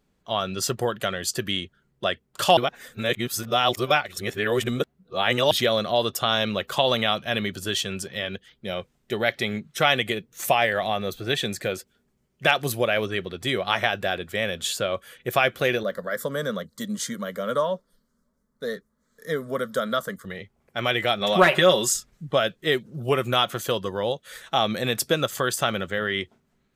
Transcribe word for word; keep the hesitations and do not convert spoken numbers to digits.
on the support gunners to be like call yelling all the time, like calling out enemy positions and, you know, directing, trying to get fire on those positions, because that was what I was able to do. I had that advantage. So if I played it like a rifleman and like didn't shoot my gun at all, it it would have done nothing for me. I might have gotten a lot right. of kills, but it would have not fulfilled the role. Um, and it's been the first time in a very